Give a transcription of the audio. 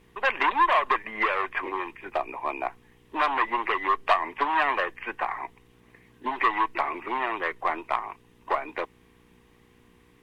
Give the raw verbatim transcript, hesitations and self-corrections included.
那领导的立而从严治党的话呢，那么应该由党中央来治党，应该由党中央来管党管的。